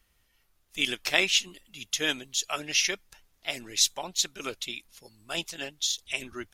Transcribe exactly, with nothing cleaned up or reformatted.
The location determines ownership and responsibility for maintenance and repair.